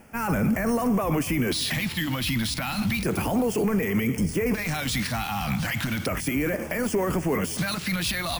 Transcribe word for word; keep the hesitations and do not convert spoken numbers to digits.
Granen en landbouwmachines. Heeft u een machine staan? Biedt het handelsonderneming J W Huizinga aan. Wij kunnen taxeren en zorgen voor een snelle financiële